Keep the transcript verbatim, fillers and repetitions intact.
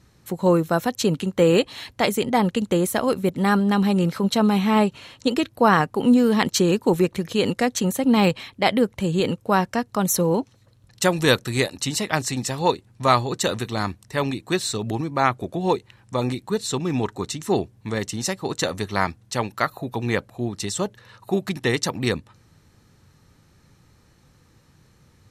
phục hồi và phát triển kinh tế tại Diễn đàn Kinh tế Xã hội Việt Nam năm hai không hai hai, những kết quả cũng như hạn chế của việc thực hiện các chính sách này đã được thể hiện qua các con số. Trong việc thực hiện chính sách an sinh xã hội và hỗ trợ việc làm theo nghị quyết số bốn mươi ba của Quốc hội và nghị quyết số mười một của Chính phủ về chính sách hỗ trợ việc làm trong các khu công nghiệp, khu chế xuất, khu kinh tế trọng điểm,